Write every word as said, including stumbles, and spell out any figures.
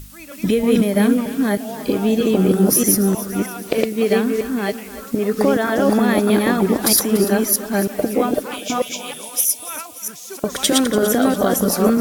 by'ebimera ebiri mu musimu. Ebibira nibikora omwanya ogusinga kugwa okucondooza okwakozesa